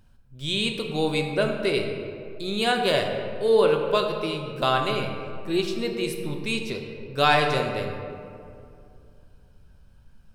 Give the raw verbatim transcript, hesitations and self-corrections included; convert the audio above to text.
गीत गोविंदम ते इ'यां गै होर भगती गाने कृष्ण दी स्तुति च गाए जंदे न।